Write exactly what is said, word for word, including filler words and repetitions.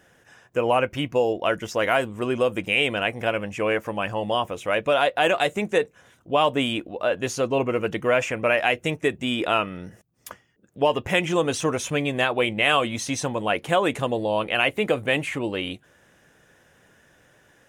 that a lot of people are just like, I really love the game and I can kind of enjoy it from my home office, right? But I I, don't, I think that while the uh, this is a little bit of a digression, but I, I think that the um, while the pendulum is sort of swinging that way now, you see someone like Kelly come along, and I think eventually